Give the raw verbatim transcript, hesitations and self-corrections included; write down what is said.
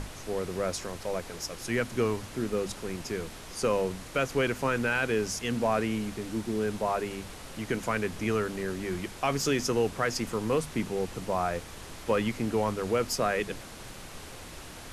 for the restaurants, all that kind of stuff. So you have to go through those clean too. So the best way to find that is InBody. You can Google InBody. You can find a dealer near you. Obviously, it's a little pricey for most people to buy, but you can go on their website